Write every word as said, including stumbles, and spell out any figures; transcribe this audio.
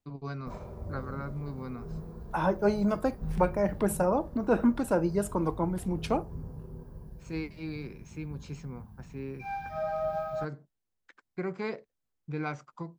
Muy buenos, la verdad, muy buenos. Ay, oye, ¿y no te va a caer pesado? ¿No te dan pesadillas cuando comes mucho? Sí, sí, muchísimo. Así, o sea, creo que de las co-